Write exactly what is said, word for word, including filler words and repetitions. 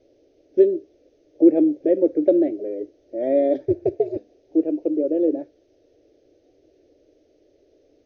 ซึ่งกูทำได้หมดทุกตำแหน่งเลยเออกูทำคนเดียวได้เลยนะ